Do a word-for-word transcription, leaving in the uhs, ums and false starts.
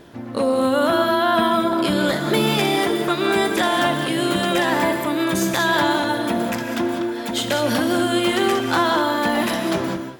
Show who you are.